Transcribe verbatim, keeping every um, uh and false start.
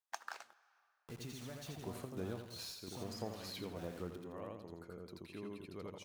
Francophone d'ailleurs se concentre sur la Golden Era, donc euh, Tokyo, Kyoto, alors